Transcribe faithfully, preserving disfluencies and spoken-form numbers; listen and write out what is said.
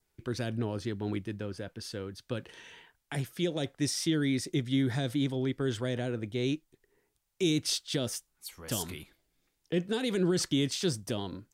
ad nauseum when we did those episodes, but I feel like this series, if you have Evil Leapers right out of the gate, it's just it's risky. Dumb. It's not even risky. It's just dumb.